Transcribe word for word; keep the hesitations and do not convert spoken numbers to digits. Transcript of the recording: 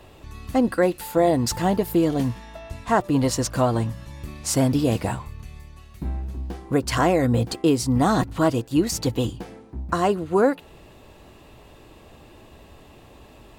And great friends kind of feeling. Happiness is calling. San Diego. Retirement is not what it used to be. I worked